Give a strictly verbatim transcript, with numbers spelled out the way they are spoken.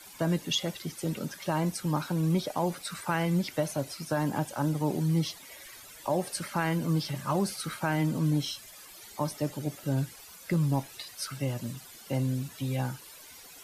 damit beschäftigt sind, uns klein zu machen, nicht aufzufallen, nicht besser zu sein als andere, um nicht aufzufallen, um nicht rauszufallen, um nicht aus der Gruppe gemobbt zu werden, wenn wir